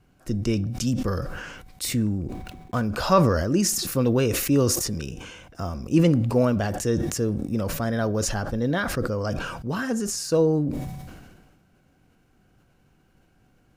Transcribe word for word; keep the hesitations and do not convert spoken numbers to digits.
to dig deeper to uncover, at least from the way it feels to me. Um, even going back to, to, you know, finding out what's happened in Africa, like, why is it so